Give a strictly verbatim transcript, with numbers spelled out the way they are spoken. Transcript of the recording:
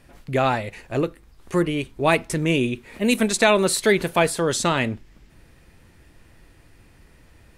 guy. I look pretty white to me. And even just out on the street, if I saw a sign.